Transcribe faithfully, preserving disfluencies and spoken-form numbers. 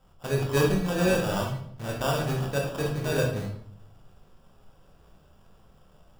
Ada setting ada dalam, nyata ada setting ada.